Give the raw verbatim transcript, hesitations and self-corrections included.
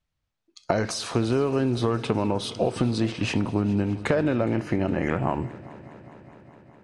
Als Friseurin sollte man aus offensichtlichen Gründen keine langen Fingernägel haben.